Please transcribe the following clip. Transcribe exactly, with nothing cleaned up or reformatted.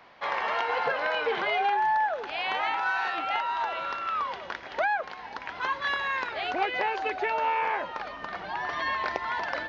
Cortez the killer!